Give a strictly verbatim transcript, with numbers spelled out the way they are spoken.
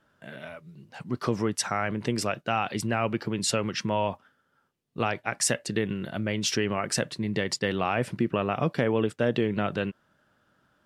um, recovery time and things like that is now becoming so much more like accepted in a mainstream or accepted in day-to-day life. And people are like, okay, well, if they're doing that, then